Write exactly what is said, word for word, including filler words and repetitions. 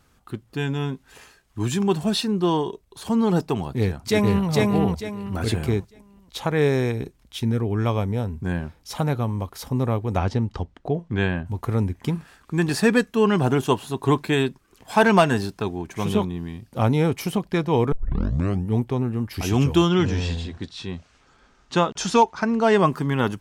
그때는 요즘보다 훨씬 더 서늘했던 것 같아요. 예, 쨍쨍 쨍 이렇게 차례 지내러 올라가면 네. 산에 가면 막 서늘하고 낮엔 덥고 네. 뭐 그런 느낌? 근데 이제 세뱃돈을 받을 수 없어서 그렇게 화를 많이 내셨다고 주방장님이. 추석, 아니에요. 추석 때도 어른 용돈을 좀 주시죠. 아, 용돈을 네. 주시지. 그렇지. 자, 추석 한가위만큼이나 아주